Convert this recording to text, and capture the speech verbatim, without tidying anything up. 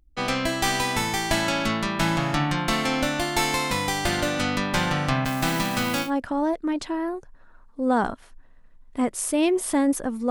I call it, my child, love. That same sense of love